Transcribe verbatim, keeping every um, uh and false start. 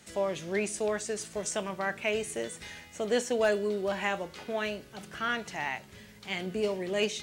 as far as resources for some of our cases. So this way we will have a point of contact and build relationships.